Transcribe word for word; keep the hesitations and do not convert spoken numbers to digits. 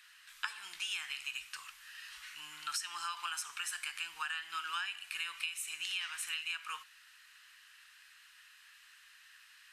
Hay un día del director. Nos hemos dado con la sorpresa que acá en Huaral no lo hay y creo que ese día va a ser el día propio.